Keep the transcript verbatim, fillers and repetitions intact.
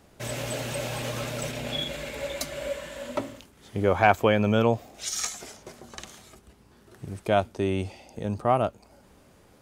So you go halfway in the middle, you've got the end product.